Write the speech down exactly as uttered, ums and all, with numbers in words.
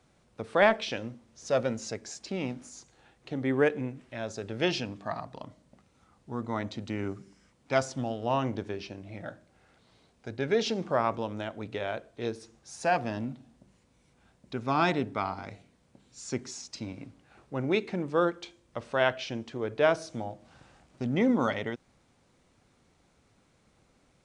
The fraction, seven sixteenths, can be written as a division problem. We're going to do decimal long division here. The division problem that we get is seven divided by sixteen. When we convert a fraction to a decimal, the numerator